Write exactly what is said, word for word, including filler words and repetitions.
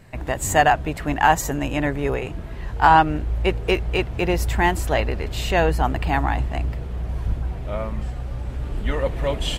That's set up between us and the interviewee. Um, it, it, it, it is translated. It shows on the camera, I think. Um, your approach